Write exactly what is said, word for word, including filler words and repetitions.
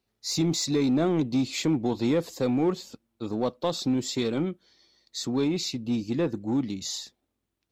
S yimeslayen-a i d-yekcem Buḍyaf tamurt d waṭas n usirem s wayes i d-yegla deg wul-is.